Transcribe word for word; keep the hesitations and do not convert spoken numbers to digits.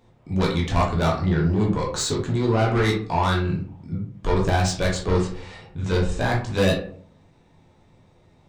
what you talk about in your new book. So can you elaborate on both aspects, both the fact that